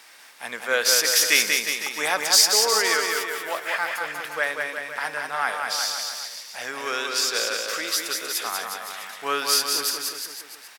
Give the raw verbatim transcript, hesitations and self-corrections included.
And in verse sixteen, we have the story of what happened when Ananias, who was a priest at the time, was, was